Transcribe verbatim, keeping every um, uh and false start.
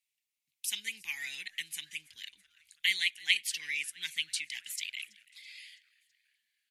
something borrowed, and something blue. I like light stories, nothing too devastating.